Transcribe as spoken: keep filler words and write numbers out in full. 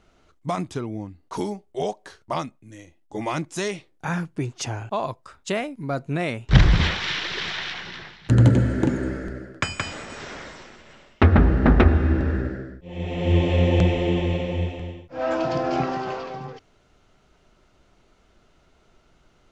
Bantelwon. Ku ok bantne. Gumantse. Ah pincha. Ok. Che batne.